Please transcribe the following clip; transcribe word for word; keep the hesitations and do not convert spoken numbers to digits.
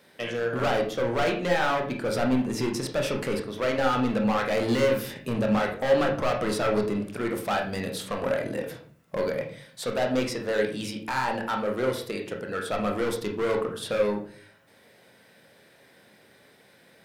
Right. So right now, because I mean, it's a special case, because right now I'm in the mark. I live in the mark. All my properties are within three to five minutes from where I live. Okay. So that makes it very easy. And I'm a real estate entrepreneur, so I'm a real estate broker. So